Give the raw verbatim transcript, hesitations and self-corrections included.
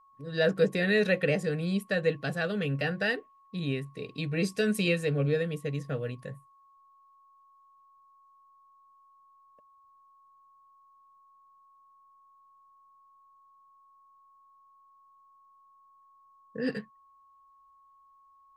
Las cuestiones recreacionistas del pasado me encantan y este, y Bridgerton sí es, se volvió de mis series favoritas.